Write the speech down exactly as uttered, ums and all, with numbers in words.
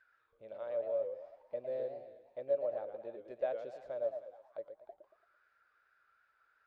in Iowa, and then and then what happened? Did it, did that just kind of like